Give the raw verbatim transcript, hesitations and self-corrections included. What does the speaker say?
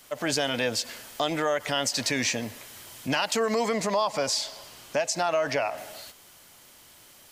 representatives under our Constitution, not to remove him from office. That's not our job.